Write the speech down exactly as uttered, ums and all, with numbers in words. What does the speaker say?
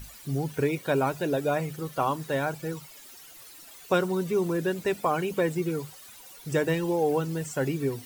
मूं टे कलाक लॻाए हिकिड़ो तामु तयारु कयो, पर मुंहिंजी उमेदुनि ते पाणी पइजी वियो, जॾहिं उहो ओवन में सड़ी वियो।